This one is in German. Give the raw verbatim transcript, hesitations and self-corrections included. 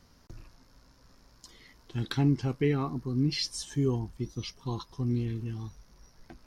Da kann Tabea aber nichts für, widersprach Cornelia.